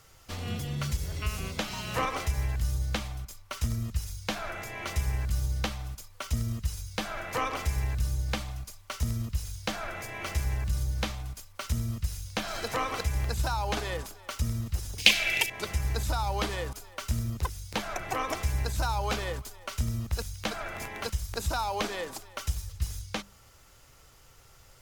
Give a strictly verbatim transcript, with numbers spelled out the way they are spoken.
That's how it is. That's how it is. That's how it is. That's how it is.